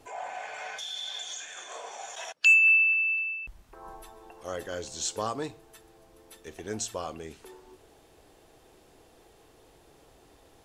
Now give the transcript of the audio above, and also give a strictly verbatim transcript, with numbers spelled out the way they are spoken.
All right, guys, did you spot me? If you didn't spot me,